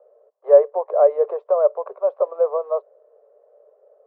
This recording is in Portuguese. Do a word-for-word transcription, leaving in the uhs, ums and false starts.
E aí, por, aí a questão é, por que, que nós estamos levando nosso